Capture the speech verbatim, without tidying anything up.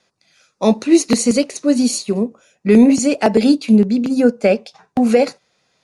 En plus de ses expositions, le musée abrite une bibliothèque, ouverte